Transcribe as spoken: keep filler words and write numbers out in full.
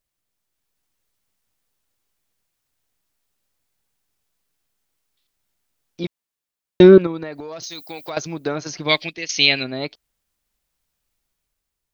E no negócio com, com as mudanças que vão acontecendo, né?